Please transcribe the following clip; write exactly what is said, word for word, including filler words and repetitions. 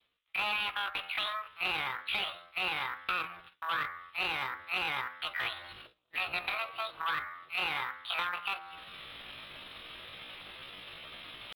Variable between zero, three, zero, and one, zero, zero degrees. Visibility one, zero kilometers.